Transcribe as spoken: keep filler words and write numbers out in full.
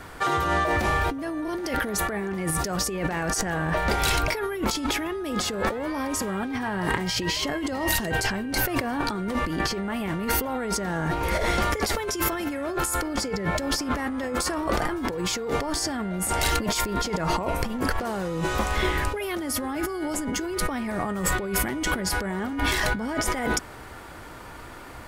No wonder Chris Brown is dotty about her. Karrueche Tran made sure all eyes were on her as she showed off her toned figure on the beach in Miami, Florida. The twenty-five-year-old sported a dotty bandeau top and boy short bottoms, which featured a hot pink bow. Rihanna's rival wasn't joined by her on-off boyfriend Chris Brown, but that